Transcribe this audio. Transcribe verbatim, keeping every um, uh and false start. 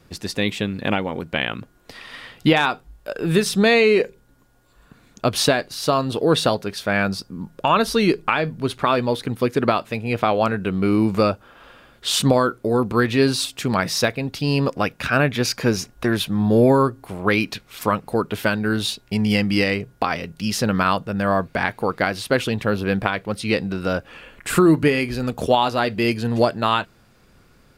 his distinction, and I went with Bam. Yeah, this may upset Suns or Celtics fans. Honestly, I was probably most conflicted about thinking if I wanted to move uh, Smart or Bridges to my second team, like kind of just because there's more great front court defenders in the N B A by a decent amount than there are backcourt guys, especially in terms of impact once you get into the true bigs and the quasi-bigs and whatnot.